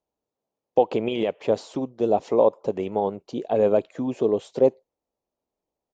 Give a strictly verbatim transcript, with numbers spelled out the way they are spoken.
Poche miglia più a sud la flotta dei monti aveva chiuso lo stretto